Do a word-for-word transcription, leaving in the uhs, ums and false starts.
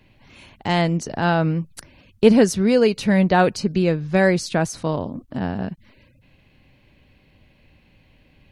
And um, it has really turned out to be a very stressful uh